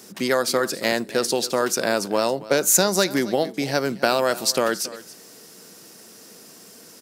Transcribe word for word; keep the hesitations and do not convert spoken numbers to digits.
B R starts and pistol starts as well. But it sounds like we won't be having battle rifle starts